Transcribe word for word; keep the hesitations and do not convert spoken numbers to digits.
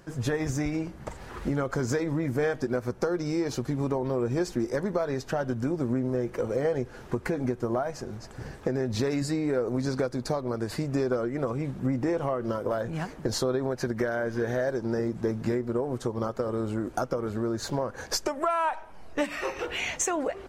Jay-Z, you know, because they revamped it. Now, for thirty years, for people who don't know the history, everybody has tried to do the remake of Annie, but couldn't get the license. And then Jay-Z, uh, we just got through talking about this, he did, uh, you know, he redid Hard Knock Life. Yep. And so they went to the guys that had it, and they, they gave it over to him, and I thought it was, I thought it was really smart. It's The Rock! So